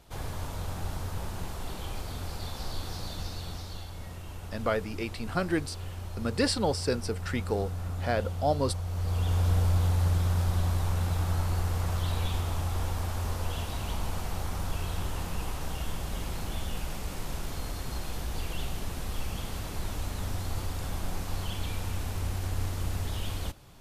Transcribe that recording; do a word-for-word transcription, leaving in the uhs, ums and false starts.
And by the eighteen hundreds, the medicinal sense of treacle had almost